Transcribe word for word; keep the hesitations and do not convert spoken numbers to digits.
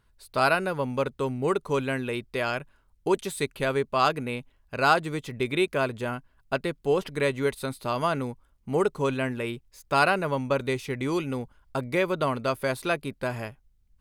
ਸਤਾਰਾਂ ਨਵੰਬਰ ਤੋਂ ਮੁੜ ਖੋਲ੍ਹਣ ਲਈ ਤਿਆਰ ਉੱਚ ਸਿੱਖਿਆ ਵਿਭਾਗ ਨੇ ਰਾਜ ਵਿੱਚ ਡਿਗਰੀ ਕਾਲਜਾਂ ਅਤੇ ਪੋਸਟ ਗ੍ਰੈਜੁਏਟ ਸੰਸਥਾਵਾਂ ਨੂੰ ਮੁੜ ਖੋਲ੍ਹਣ ਲਈ ਸਤਾਰਾਂ ਨਵੰਬਰ ਦੇ ਸ਼ਡਿਊਲ ਨੂੰ ਅੱਗੇ ਵਧਾਉਣ ਦਾ ਫੈਸਲਾ ਕੀਤਾ ਹੈ।